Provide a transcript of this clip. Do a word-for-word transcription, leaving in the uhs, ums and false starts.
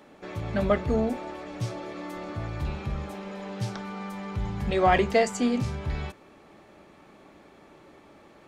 Number two, Niwari tehsil.